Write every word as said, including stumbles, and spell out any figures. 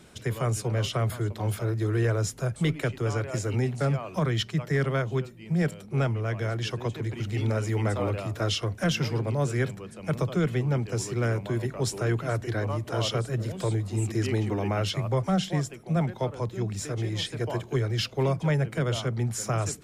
Stefan Szomesán főtanfelügyelő jelezte, még kétezer-tizennégyben arra is kitérve, hogy miért nem legális a katolikus gimnázium megalakítása. Elsősorban azért, mert a törvény nem teszi lehetővé osztályok átirányítását egyik tanügyi intézményből a másikba, másrészt nem kaphat jogi személyiséget egy olyan iskola, amelynek kevesebb mint száz